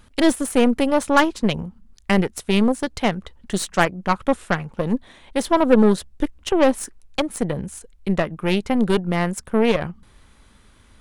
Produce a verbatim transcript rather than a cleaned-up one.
It is the same thing as lightning, and its famous attempt to strike Doctor Franklin is one of the most picturesque incidents in that great and good man's career.